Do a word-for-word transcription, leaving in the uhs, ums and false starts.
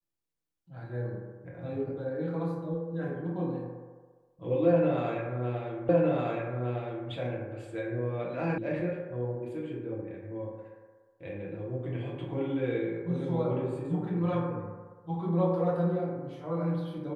اهلاوي. طيب آه، ايه خلاص الدوري هيلغوه ولا ايه؟ والله انا يعني ما انا يعني ما مش عارف، بس يعني هو الاهلي في الاخر هو ما بيسيبش الدوري يعني هو، يعني لو ممكن يحط كل كل بص، هو مجهود السيزون ممكن في الناحيه نقولها التانيه. ممكن نقولها بطريقه تانية، مش حوار الاهلي ما بيسيبش الدوري.